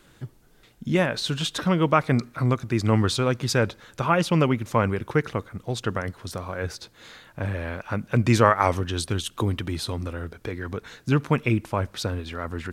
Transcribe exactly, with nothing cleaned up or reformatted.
Yeah, so just to kind of go back and, and look at these numbers. So like you said, the highest one that we could find, we had a quick look, and Ulster Bank was the highest. Uh, and, and these are averages. There's going to be some that are a bit bigger, but zero point eight five percent is your average